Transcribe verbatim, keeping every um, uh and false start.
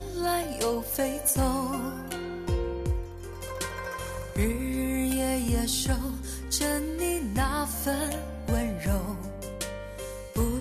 来又飞走，日日夜夜守着你那份温柔。